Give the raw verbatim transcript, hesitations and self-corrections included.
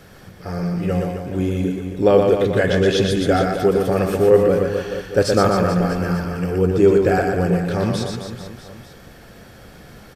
Um, you know, we love the congratulations we got for the Final Four, but that's not on our mind now. You know, we'll deal with that when it comes.